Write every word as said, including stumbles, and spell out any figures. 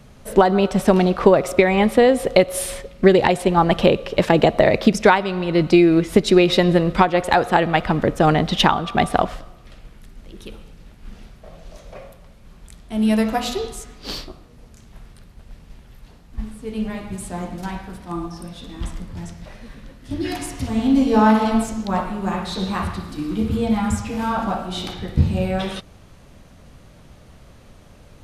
It's led me to so many cool experiences. It's really icing on the cake if I get there. It keeps driving me to do situations and projects outside of my comfort zone and to challenge myself. Thank you. Any other questions? I'm sitting right beside the microphone, so I should ask a question. Can you explain to the audience what you actually have to do to be an astronaut, what you should prepare?